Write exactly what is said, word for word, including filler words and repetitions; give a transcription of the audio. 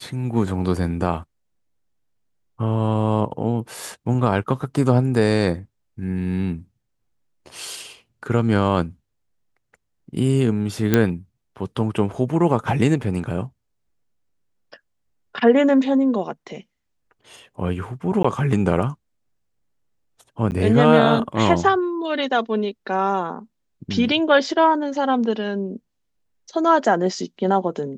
친구 정도 된다. 어, 어, 뭔가 알 것 같기도 한데, 음, 그러면 이 음식은 보통 좀 호불호가 갈리는 편인가요? 갈리는 편인 것 같아. 어, 이 호불호가 갈린다라? 어, 내가, 왜냐면 어, 해산물이다 보니까 음, 비린 걸 싫어하는 사람들은 선호하지 않을 수 있긴 하거든.